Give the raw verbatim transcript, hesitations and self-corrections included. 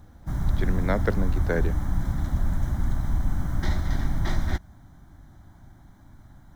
Терминатор на гитаре.